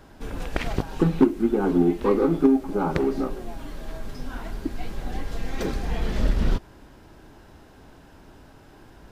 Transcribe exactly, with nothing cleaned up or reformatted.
Tessék vigyázni, az ajtók záródnak.